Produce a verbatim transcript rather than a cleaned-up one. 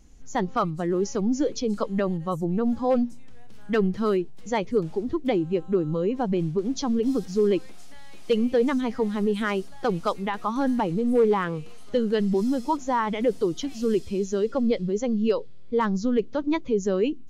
sản phẩm và lối sống dựa trên cộng đồng và vùng nông thôn. Đồng thời, giải thưởng cũng thúc đẩy việc đổi mới và bền vững trong lĩnh vực du lịch. Tính tới năm hai không hai hai, tổng cộng đã có hơn bảy mươi ngôi làng, từ gần bốn mươi quốc gia đã được Tổ chức Du lịch Thế giới công nhận với danh hiệu làng du lịch tốt nhất thế giới.